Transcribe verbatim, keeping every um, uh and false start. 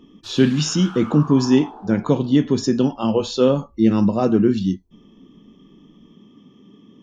Celui-ci est composé d'un cordier possédant un ressort et un bras de levier.